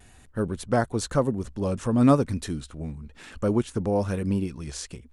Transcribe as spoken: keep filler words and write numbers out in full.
Herbert's back was covered with blood from another contused wound, by which the ball had immediately escaped.